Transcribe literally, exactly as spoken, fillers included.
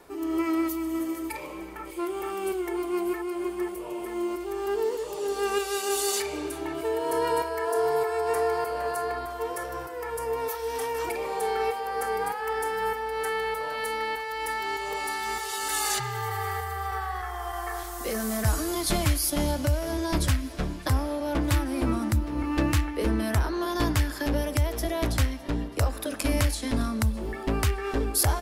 Bilmiyorum neceyse bölüneceğim, ne var ne liman. Bilmiyorum bana ne haber getirecek, yoktur ki hiç inanmam.